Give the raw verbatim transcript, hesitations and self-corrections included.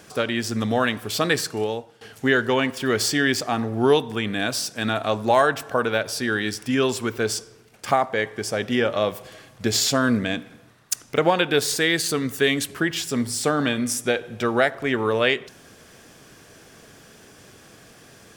Studies in the morning for Sunday school, we are going through a series on worldliness, and a, a large part of that series deals with this topic, this idea of discernment. But I wanted to say some things, preach some sermons that directly relate.